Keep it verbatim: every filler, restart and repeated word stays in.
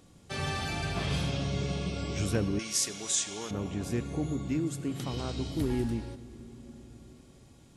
José Luiz se emociona ao dizer como Deus tem falado com ele